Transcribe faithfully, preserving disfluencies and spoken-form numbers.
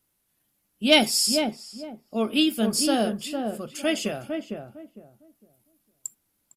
Yes, yes, or even or search, even search for treasure. treasure.